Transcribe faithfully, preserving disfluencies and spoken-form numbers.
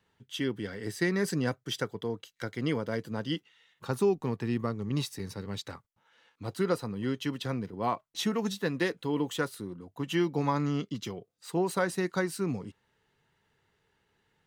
YouTube や エスエヌエス にアップしたことをきっかけに話題となり、数多くのテレビ番組に出演されました。松浦さんの YouTube チャンネルは収録時点で登録者数ろくじゅうごまんにん以上、総再生回数も